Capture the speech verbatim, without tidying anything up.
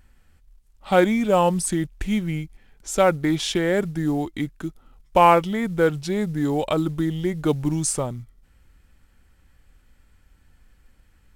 ਹਰੀ ਰਾਮ ਸੇਠੀ ਵੀ ਸਾਡੇ ਸ਼ਹਿਰ ਦਿਓ ਇੱਕ ਪਾਰਲੇ ਦਰਜੇ ਦਿਓ ਅਲਬੇਲੇ ਗੱਭਰੂ ਸਨ।